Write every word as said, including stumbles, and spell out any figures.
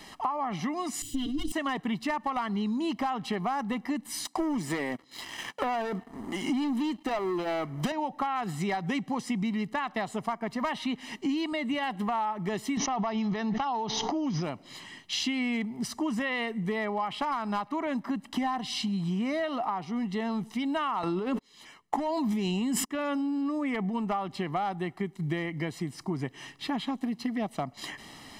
au ajuns să nu se mai priceapă la nimic altceva decât scuze. Invită-l, dă ocazia, dă-i posibilitatea să facă ceva și imediat va găsi sau va inventa o scuză. Și scuze de o așa natură încât chiar și el ajunge în final convins că nu e bun de altceva decât de găsit scuze. Și așa trece viața.